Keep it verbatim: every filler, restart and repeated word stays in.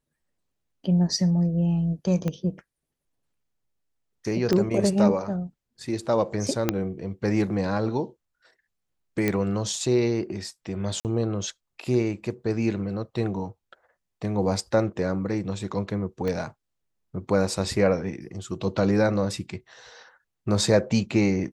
que no sé muy bien qué elegir. Sí, ¿Y yo tú, también por estaba, ejemplo? sí estaba Sí. pensando en, en pedirme algo, pero no sé, este, más o menos qué, qué pedirme, ¿no? Tengo, tengo bastante hambre y no sé con qué me pueda, me pueda saciar de- en su totalidad, ¿no? Así que no sé a ti qué,